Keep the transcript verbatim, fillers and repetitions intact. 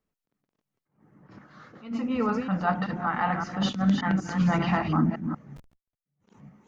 The interview was conducted by Alex Fishman and Sina Kadmon.